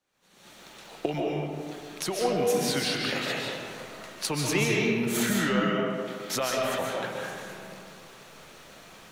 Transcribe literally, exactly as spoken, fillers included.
um zu uns zu sprechen, zum Segen für sein Volk.